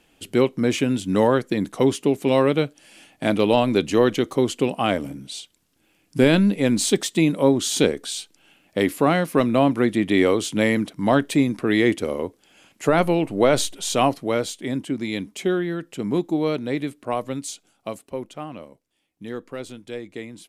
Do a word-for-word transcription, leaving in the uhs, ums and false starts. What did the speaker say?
built missions north in coastal Florida and along the Georgia coastal islands. Then, in sixteen oh six, a friar from Nombre de Dios named Martin Prieto traveled west-southwest into the interior Timucua native province of Potano, near present-day Gainesville.